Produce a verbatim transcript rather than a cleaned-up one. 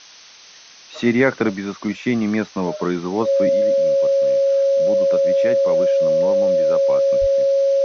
Все реакторы без исключения местного производства или импортные будут отвечать повышенным нормам безопасности.